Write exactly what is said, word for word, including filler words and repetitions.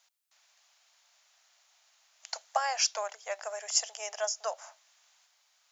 тупая что ли я говорю сергей дроздов